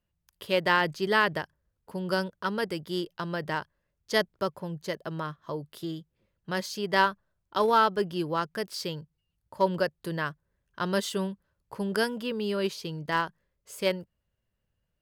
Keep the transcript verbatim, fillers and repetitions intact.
ꯈꯦꯗꯥ ꯖꯤꯂꯥꯗ ꯈꯨꯡꯒꯪ ꯑꯃꯗꯒꯤ ꯑꯃꯗ ꯆꯠꯄ ꯈꯣꯡꯆꯠ ꯑꯃ ꯍꯧꯈꯤ, ꯃꯁꯤꯗ ꯑꯋꯥꯕꯒꯤ ꯋꯥꯀꯠꯁꯤꯡ ꯈꯣꯝꯒꯠꯇꯨꯅ ꯑꯃꯁꯨꯡ ꯈꯨꯡꯒꯪꯒꯤ ꯃꯤꯑꯣꯏꯁꯤꯡꯗ ꯁꯦꯟ